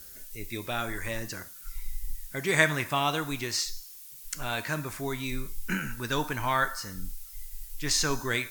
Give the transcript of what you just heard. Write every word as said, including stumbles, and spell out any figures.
If you'll bow your heads. Our, our dear Heavenly Father, we just uh, come before you with open hearts and just so grateful